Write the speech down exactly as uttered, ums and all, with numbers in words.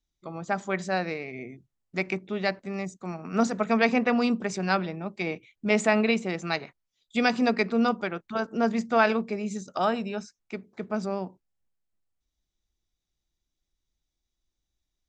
como esa fuerza de, de que tú ya tienes como, no sé, por ejemplo, hay gente muy impresionable, ¿no? Que ve sangre y se desmaya. Yo imagino que tú no, pero tú has- no has visto algo que dices, ay Dios, ¿qué, qué pasó?